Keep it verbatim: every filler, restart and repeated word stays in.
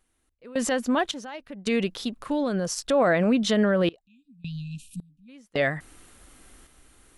It was as much as I could do to keep cool in the store, and we generally there.